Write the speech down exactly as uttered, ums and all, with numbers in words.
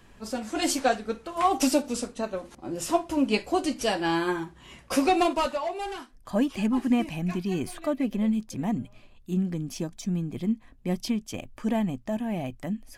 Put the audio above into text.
우선 후레쉬 가지고 또 구석구석 차도 선풍기에 코드 있잖아. 그것만 봐도 어머나. 거의 대부분의 뱀들이 수거되기는 했지만 인근 지역 주민들은 며칠째 불안에 떨어야 했던